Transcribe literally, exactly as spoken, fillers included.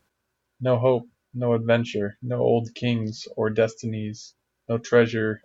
No hope, no adventure, no old kings or destinies, no treasure